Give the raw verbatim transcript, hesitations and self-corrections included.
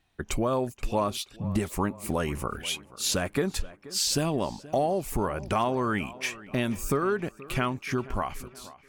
twelve plus different flavors. Second, sell them all for a dollar each. And third, count your profits.